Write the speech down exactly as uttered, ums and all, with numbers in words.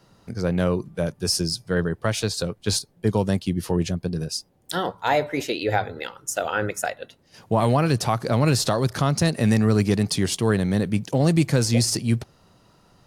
because I know that this is very, very precious. So just big old thank you before we jump into this. Oh, I appreciate you having me on. So I'm excited. Well, I wanted to talk, I wanted to start with content and then really get into your story in a minute, be, only because you, you